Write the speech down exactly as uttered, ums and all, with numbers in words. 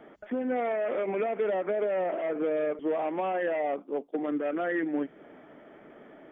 این ملاقات اگر از زعمای و قماندانای